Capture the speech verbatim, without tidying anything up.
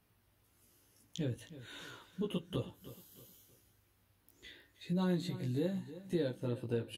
Evet. Bu tuttu. Şimdi aynı şekilde diğer tarafı da yapacağız.